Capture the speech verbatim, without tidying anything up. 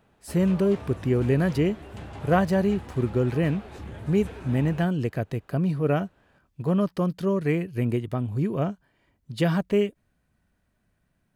ᱥᱮᱱ ᱫᱚᱭ ᱯᱟᱹᱛᱭᱟᱹᱣ ᱞᱮᱱᱟ ᱡᱮ ᱨᱟᱡᱽᱟᱹᱨᱤ ᱯᱷᱩᱨᱜᱟᱹᱞ ᱨᱮᱱ ᱢᱤᱫ ᱢᱮᱱᱮᱫᱟᱱ ᱞᱮᱠᱟᱛᱮ ᱠᱟᱹᱢᱤᱦᱚᱨᱟ ᱜᱚᱱᱚᱛᱚᱱᱛᱨᱚ ᱨᱮ ᱨᱮᱸᱜᱮᱡ ᱵᱟᱝ ᱦᱩᱭᱩᱜᱼᱟ, ᱡᱟᱦᱟᱸᱛᱮ